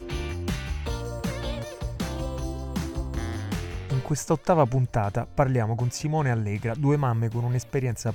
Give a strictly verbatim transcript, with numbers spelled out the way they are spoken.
In questa ottava puntata parliamo con Simone e Allegra, due mamme con un'esperienza